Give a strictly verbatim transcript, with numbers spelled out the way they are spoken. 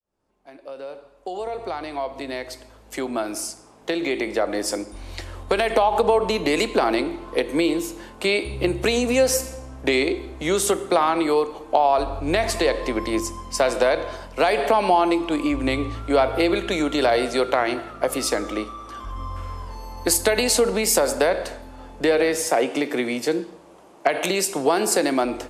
and other overall planning of the next few months till GATE examination. When I talk about the daily planning, it means कि in previous day you should plan your all next day activities such that right from morning to evening you are able to utilize your time efficiently. Study should be such that there is cyclic revision at least once in a month.